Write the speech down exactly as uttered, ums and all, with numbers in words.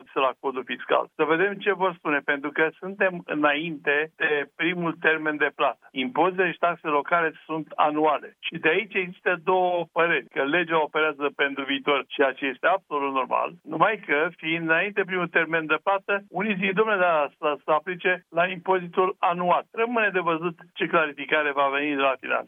la codul fiscal. Să vedem ce vor spune, pentru că suntem înainte de primul termen de plată. Impozitele și taxe locale sunt anuale. Și de aici există două păreri, că legea operează pentru viitor, ceea ce este absolut normal, numai că, fiind înainte primul termen de plată, unii zic, domnule, da, să, să aplice la impozitul anual. Rămâne de văzut ce clarificare va veni de la finanțe.